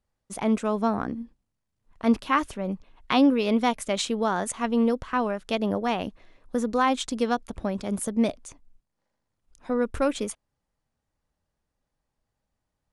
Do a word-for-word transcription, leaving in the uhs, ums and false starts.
and drove on. And Catherine, angry and vexed as she was, having no power of getting away, was obliged to give up the point and submit. Her reproaches